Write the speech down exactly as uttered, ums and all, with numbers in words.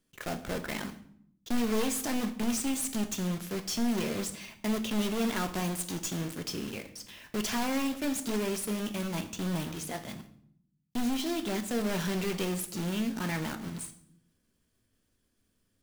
Club program. He raced on the B C ski team for two years and the Canadian Alpine ski team for two years, retiring from ski racing in nineteen ninety-seven. He usually gets over one hundred days skiing on our mountains.